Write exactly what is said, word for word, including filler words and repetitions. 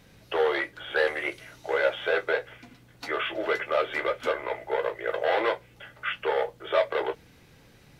toj zemlji koja sebe još uvek naziva Crnom Gorom, jer ono što zapravo